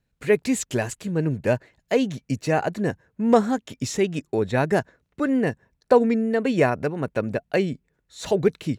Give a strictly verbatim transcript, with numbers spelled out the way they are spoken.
Practice ꯀ꯭ꯂꯥꯁꯀꯤ ꯃꯅꯨꯡꯗ ꯑꯩꯒꯤ ꯏꯆꯥ ꯑꯗꯨꯅ ꯃꯍꯥꯛꯀꯤ ꯏꯁꯩꯒꯤ ꯑꯣꯖꯥꯒ ꯄꯨꯟꯅ ꯇꯧꯃꯤꯟꯅꯕ ꯌꯥꯗꯕ ꯃꯇꯝꯗ ꯑꯩ ꯁꯥꯎꯒꯠꯈꯤ꯫